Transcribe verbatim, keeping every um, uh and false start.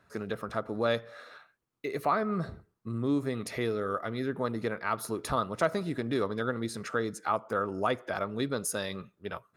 in a different type of way. If I'm moving Taylor, I'm either going to get an absolute ton, which I think you can do. I mean, there are going to be some trades out there like that. And we've been saying, you know,